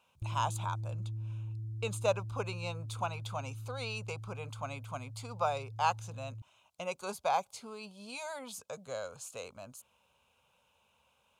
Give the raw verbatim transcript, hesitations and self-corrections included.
has happened. Instead of putting in twenty twenty-three, they put in twenty twenty-two by accident, and it goes back to a years ago statement.